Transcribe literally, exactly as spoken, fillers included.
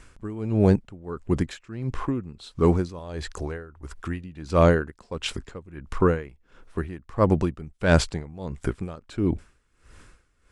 Bruin went to work with extreme prudence, though his eyes glared with greedy desire to clutch the coveted prey, for he had probably been fasting a month, if not two.